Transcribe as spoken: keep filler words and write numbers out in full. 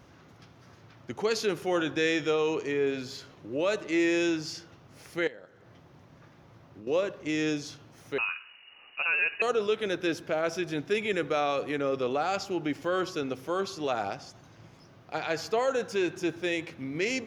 The question for today, though, is what is fair? What is fair? I started looking at this passage and thinking about, you know, the last will be first and the first last. I started to, to think maybe